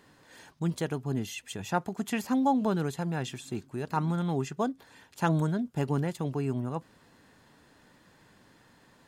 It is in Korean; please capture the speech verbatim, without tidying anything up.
문자로 보내주십시오. 샤프 구칠삼공 번으로 참여하실 수 있고요. 단문은 오십 원, 장문은 백 원의 정보 이용료가